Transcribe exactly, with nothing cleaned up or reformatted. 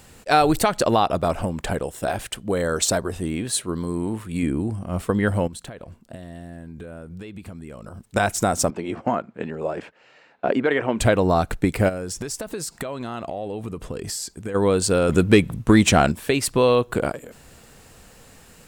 Uh, we've talked a lot about home title theft, where cyber thieves remove you uh, from your home's title and uh, they become the owner. That's not something you want in your life. Uh, you better get Home Title Lock because this stuff is going on all over the place. There was uh, the big breach on Facebook. Uh,